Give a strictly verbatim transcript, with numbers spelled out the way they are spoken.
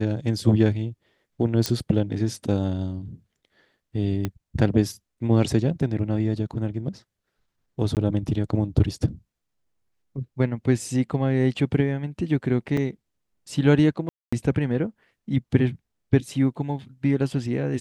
sea, en su viaje, uno de sus planes está eh, tal vez mudarse allá, tener una vida allá con alguien más, o solamente iría como un turista. Bueno, pues sí, como había dicho previamente, yo creo que sí lo haría como turista primero y per- percibo cómo vive la sociedad.